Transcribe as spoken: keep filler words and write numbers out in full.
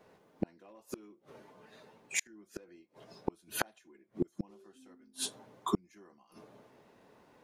Mangalathu Chiruthevi was infatuated with one of her servants, Kunjuraman.